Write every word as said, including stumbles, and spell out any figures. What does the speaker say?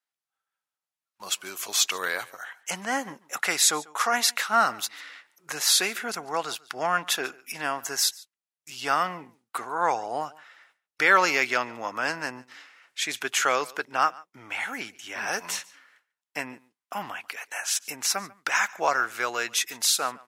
Most beautiful story ever. And then, okay, so Christ comes. The Savior of the world is born to, you know, this young girl, barely a young woman, and she's betrothed but not married yet. Mm-hmm. And, oh my goodness, in some backwater village in some